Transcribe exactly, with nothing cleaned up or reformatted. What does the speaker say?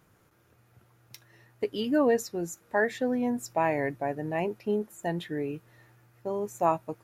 The Egoist was partially inspired by the nineteenth century philosophical